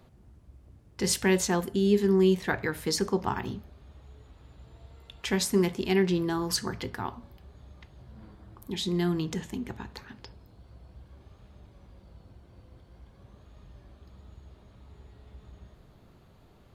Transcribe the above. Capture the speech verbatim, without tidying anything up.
to spread itself evenly throughout your physical body, trusting that the energy knows where to go. There's no need to think about that.